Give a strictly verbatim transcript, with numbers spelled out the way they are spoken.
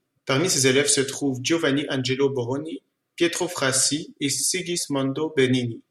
Parmi ses élèves se trouvent Giovanni Angelo Borroni, Pietro Frassi et Sigismondo Benini.